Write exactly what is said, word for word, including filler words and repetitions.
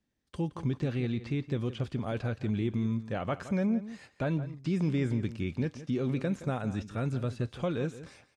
Druck mit der Realität der Wirtschaft, dem Alltag, dem Leben der Erwachsenen, dann diesen Wesen begegnet, die irgendwie ganz nah an sich dran sind, was ja toll ist.